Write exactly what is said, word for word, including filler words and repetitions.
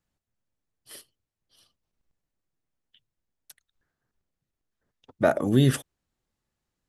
Bah oui,